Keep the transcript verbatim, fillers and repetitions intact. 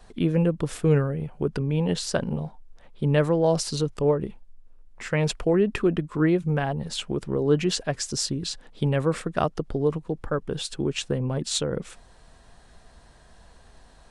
Even to buffoonery with the meanest sentinel, he never lost his authority. Transported to a degree of madness with religious ecstasies, he never forgot the political purpose to which they might serve.